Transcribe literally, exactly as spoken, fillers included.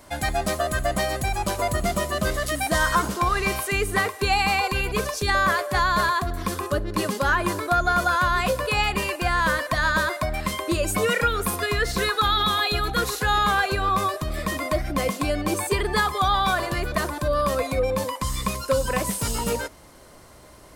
За околицей запели девчата, подпевают балалайки ребята, песню русскую живою душою, вдохновенный, сердобольный такою. Кто в России